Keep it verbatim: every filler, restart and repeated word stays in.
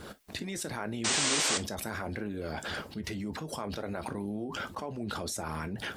ที่นี่สถานีวิทยุเสียงจากทหารเรือวิทยุเพื่อความตระหนักรู้ข้อมูลข่าวสาร